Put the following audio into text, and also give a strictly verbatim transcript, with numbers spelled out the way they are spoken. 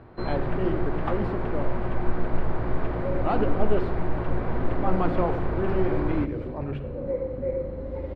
as being the grace of God. I just, I just find myself really in need of understanding.